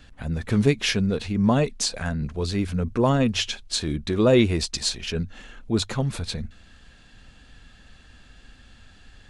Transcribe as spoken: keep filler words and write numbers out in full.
and the conviction that he might and was even obliged to delay his decision was comforting.